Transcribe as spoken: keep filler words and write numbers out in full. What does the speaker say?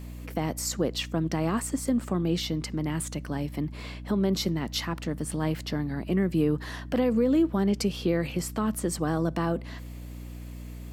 that switch from diocesan formation to monastic life, and he'll mention that chapter of his life during our interview, but I really wanted to hear his thoughts as well about